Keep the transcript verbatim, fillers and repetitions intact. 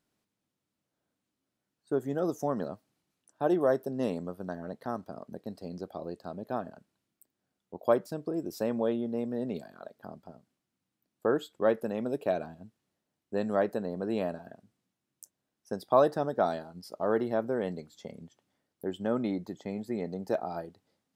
So if you know the formula, how do you write the name of an ionic compound that contains a polyatomic ion? Well, quite simply, the same way you name any ionic compound. First, write the name of the cation, then write the name of the anion. Since polyatomic ions already have their endings changed, there's no need to change the ending to "ide"